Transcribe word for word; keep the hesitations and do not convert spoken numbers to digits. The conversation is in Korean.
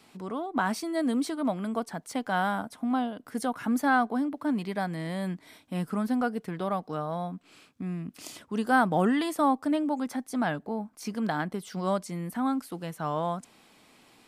으로 맛있는 음식을 먹는 것 자체가 정말 그저 감사하고 행복한 일이라는 예, 그런 생각이 들더라고요. 음, 우리가 멀리서 큰 행복을 찾지 말고 지금 나한테 주어진 상황 속에서